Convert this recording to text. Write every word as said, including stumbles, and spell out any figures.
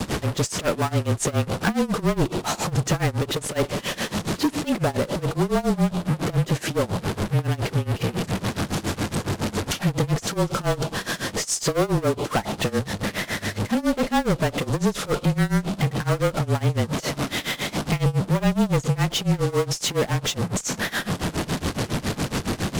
like, just start lying and saying, I'm great all the time, but just, like, just think about it. Like, what do I want them to feel when I communicate? And the next tool is called Solopractor. Kind of like a chiropractor. This is for inner and outer alignment. And what I mean is matching your words to your actions.